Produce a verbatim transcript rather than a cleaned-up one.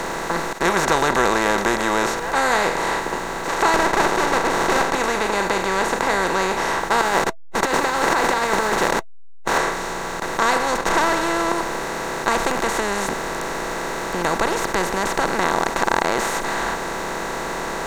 It was deliberately ambiguous. Alright. Final question that we can't be leaving ambiguous, apparently. Uh, does Malachi die a virgin? I will tell you, I think this is nobody's business but Malachi's.